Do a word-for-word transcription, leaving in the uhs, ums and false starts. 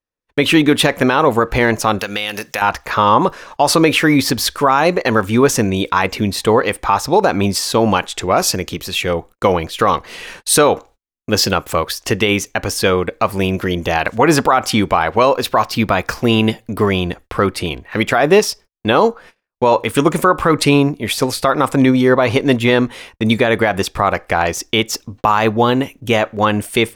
Make sure you go check them out over at parents on demand dot com. Also, make sure you subscribe and review us in the iTunes store if possible. That means so much to us, and it keeps the show going strong. So, listen up, folks. Today's episode of Lean Green Dad. What is it brought to you by? Well, it's brought to you by Clean Green Protein. Have you tried this? No? Well, if you're looking for a protein, you're still starting off the new year by hitting the gym, then you got to grab this product, guys. It's buy one, get one fifty